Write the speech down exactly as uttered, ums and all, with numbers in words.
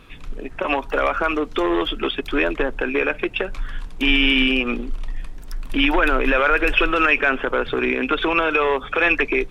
Estamos trabajando todos los estudiantes hasta el día de la fecha y, y bueno, y la verdad que el sueldo no alcanza para sobrevivir. Entonces uno de los frentes que